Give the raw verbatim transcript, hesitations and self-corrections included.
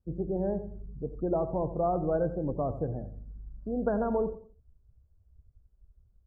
हो चुके हैं, जबकि लाखों अफराद वायरस से मुतासर हैं। चीन पहला मुल्क